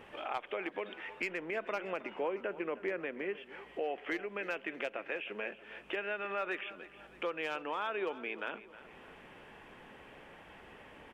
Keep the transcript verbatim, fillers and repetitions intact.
Αυτό λοιπόν είναι μια πραγματικότητα την οποία εμείς οφείλουμε να την καταθέσουμε και να την αναδείξουμε. Τον Ιανουάριο μήνα